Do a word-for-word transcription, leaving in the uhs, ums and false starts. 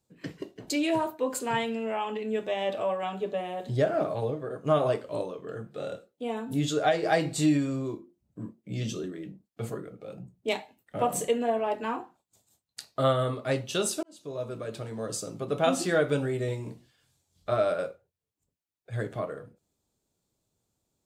Do you have books lying around in your bed or around your bed? Yeah, all over. Not like all over, but yeah. Usually, I, I do usually read before I go to bed. Yeah. Um, What's in there right now? Um, I just finished Beloved by Toni Morrison, but the past mm-hmm. year I've been reading uh, Harry Potter.